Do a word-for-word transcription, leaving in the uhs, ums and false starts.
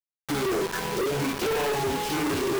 All the dogs